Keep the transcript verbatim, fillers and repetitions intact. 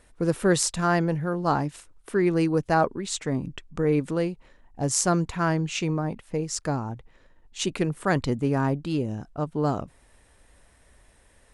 For the first time in her life, freely without restraint, bravely, as sometimes she might face God, she confronted the idea of love.